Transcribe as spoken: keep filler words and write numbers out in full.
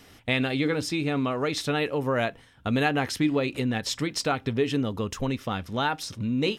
And uh, you're going to see him uh, race tonight over at uh, Monadnock Speedway in that street stock division. They'll go twenty-five laps. Nate